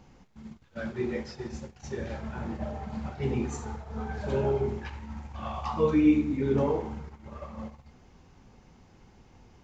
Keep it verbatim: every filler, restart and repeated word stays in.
I bring actually such uh, uh, feelings. So uh, how we, you know,